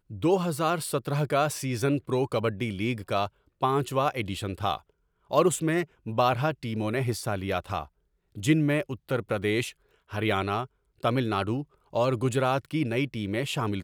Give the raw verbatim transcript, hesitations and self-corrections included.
دو ہزار ستارہ کا سیزن پرو کبڈی لیگ کا پانچواں ایڈیشن تھا اور اس میں بارہ ٹیموں نے حصہ لیا تھا جن میں اتر پردیش، ہریانہ، تمل ناڈو اور گجرات کی نئی ٹیمیں شامل